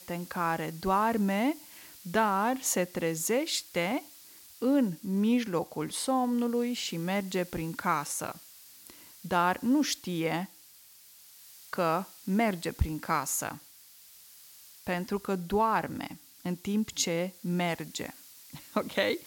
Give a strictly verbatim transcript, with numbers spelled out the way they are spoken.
în care doarme, dar se trezește în mijlocul somnului și merge prin casă, dar nu știe că merge prin casă, pentru că doarme în timp ce merge. Ok?